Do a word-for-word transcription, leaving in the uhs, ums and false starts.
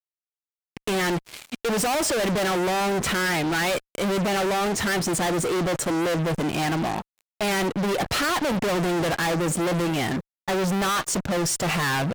And it was also, it had been a long time, right? It had been a long time since I was able to live with an animal. And the apartment building that I was living in, I was not supposed to have